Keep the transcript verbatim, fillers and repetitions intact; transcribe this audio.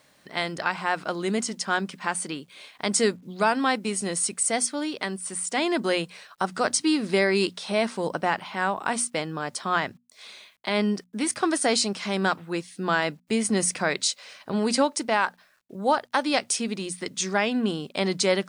and I have a limited time capacity. And to run my business successfully and sustainably, I've got to be very careful about how I spend my time. And this conversation came up with my business coach, and we talked about what are the activities that drain me energetically